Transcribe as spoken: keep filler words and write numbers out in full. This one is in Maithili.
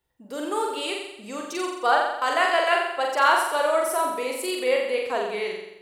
दुनू गीत यूट्यूब पर अलग अलग पचास करोड़ सँ बेसी बेर देखल गेल।